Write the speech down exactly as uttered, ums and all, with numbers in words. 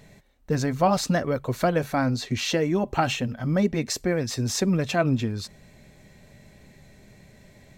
There's a vast network of fellow fans who share your passion and may be experiencing similar challenges.